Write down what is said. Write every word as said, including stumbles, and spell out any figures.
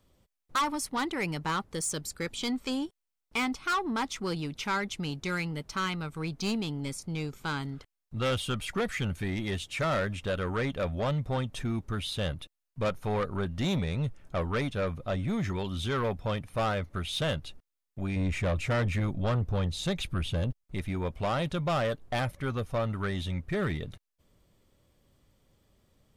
I was wondering about the subscription fee, and how much will you charge me during the time of redeeming this new fund? The subscription fee is charged at a rate of one point two percent, but for redeeming, a rate of a usual zero point five percent. We shall charge you one point six percent if you apply to buy it after the fundraising period.